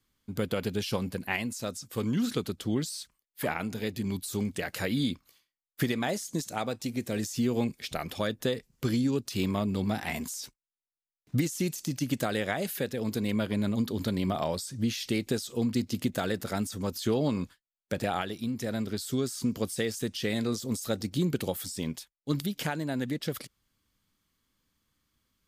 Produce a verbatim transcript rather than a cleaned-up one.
bedeutet es schon den Einsatz von Newsletter-Tools, für andere die Nutzung der K I. Für die meisten ist aber Digitalisierung Stand heute Prio-Thema Nummer eins. Wie sieht die digitale Reife der Unternehmerinnen und Unternehmer aus? Wie steht es um die digitale Transformation, bei der alle internen Ressourcen, Prozesse, Channels und Strategien betroffen sind? Und wie kann in einer wirtschaftlichen